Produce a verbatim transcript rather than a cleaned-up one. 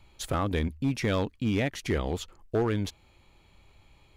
It's found in E-gel E X gels or in